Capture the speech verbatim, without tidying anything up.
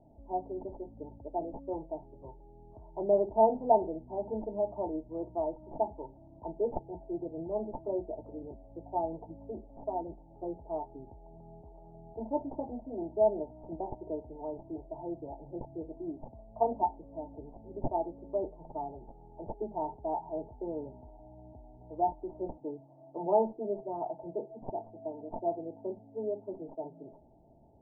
Perkins assistant at the Venice Film Festival. On their return to London, Perkins and her colleague were advised to settle, and this included a non-disclosure agreement requiring complete silence of both parties. In twenty seventeen, journalists investigating Weinstein's behaviour and history of abuse contacted Perkins, who decided to break her silence and speak out about her experience. The rest is history, and Weinstein is now a convicted sex offender serving a twenty-three-year prison sentence